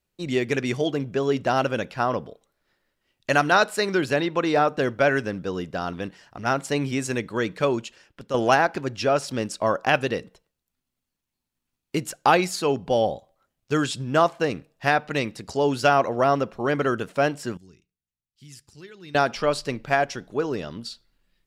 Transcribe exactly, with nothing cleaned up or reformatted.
media going to be holding Billy Donovan accountable? And I'm not saying there's anybody out there better than Billy Donovan. I'm not saying he isn't a great coach, but the lack of adjustments are evident. It's iso ball. There's nothing happening to close out around the perimeter defensively. He's clearly not trusting Patrick Williams.